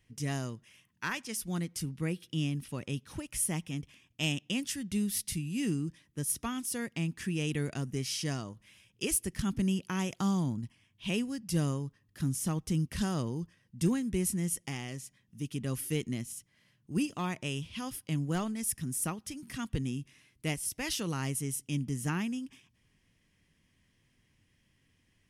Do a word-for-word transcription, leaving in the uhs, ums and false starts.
Doe. I just wanted to break in for a quick second and introduce to you the sponsor and creator of this show. It's the company I own, Haywood Doe Consulting Co., doing business as Vicky Doe Fitness. We are a health and wellness consulting company that specializes in designing